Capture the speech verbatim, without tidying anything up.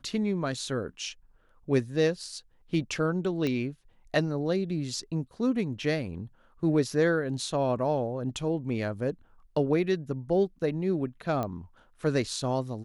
continue my search. With this, he turned to leave, and the ladies, including Jane, who was there and saw it all and told me of it, awaited the bolt they knew would come, for they saw the